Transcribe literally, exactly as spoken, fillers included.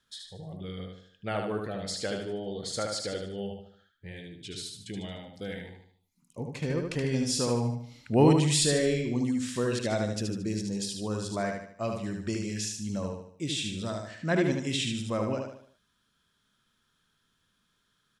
I wanted to not work on a schedule, a set schedule, and just do my own thing. Okay, okay. And so what would you say when you first got into the business was like of your biggest, you know, issues? Uh, not even issues, but what